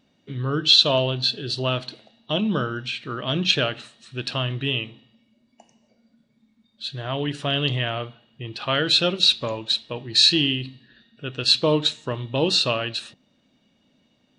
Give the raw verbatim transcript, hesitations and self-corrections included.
merge solids is left unmerged or unchecked for the time being. So now we finally have the entire set of spokes, but we see that the spokes from both sides